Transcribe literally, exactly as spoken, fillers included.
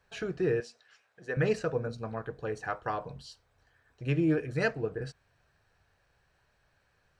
The truth is, is that many supplements in the marketplace have problems. To give you an example of this,